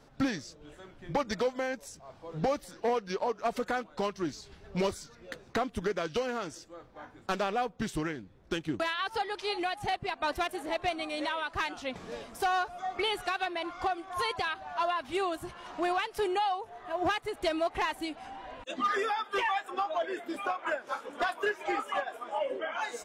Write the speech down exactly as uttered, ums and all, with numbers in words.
Please, both the governments, both all the all African countries must come together, join hands, and allow peace to reign. Thank you. We are absolutely not happy about what is happening in our country. So please, government, consider our views. We want to know what is democracy. You have to fight more police to stop them. That's this case.